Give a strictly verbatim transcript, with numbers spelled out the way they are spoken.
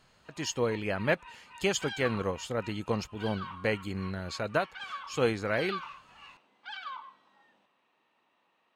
στο Ελιαμέπ και στο Κέντρο Στρατηγικών Σπουδών Μπέγκιν Σαντάτ στο Ισραήλ.